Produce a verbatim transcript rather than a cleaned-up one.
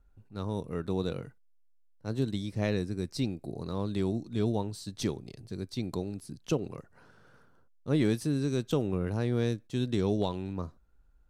然后耳朵的耳，他就离开了这个晋国，然后流流亡十九年。这个晋公子重耳，然后有一次这个重耳他因为就是流亡嘛，